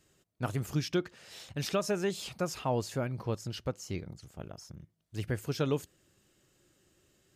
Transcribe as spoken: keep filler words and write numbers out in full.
Nach dem Frühstück entschloss er sich, das Haus für einen kurzen Spaziergang zu verlassen. Sich bei frischer Luft